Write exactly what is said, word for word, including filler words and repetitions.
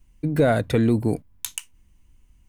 Igga tollugo